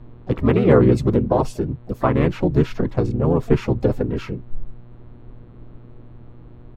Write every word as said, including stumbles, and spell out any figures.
Like many areas within Boston, the financial district has no official definition.